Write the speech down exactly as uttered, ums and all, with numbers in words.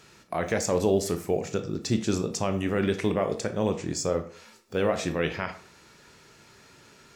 I guess I was also fortunate that the teachers at the time knew very little about the technology, so they were actually very happy.